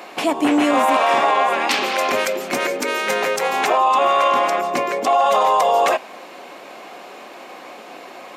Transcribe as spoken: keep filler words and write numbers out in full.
Happy music.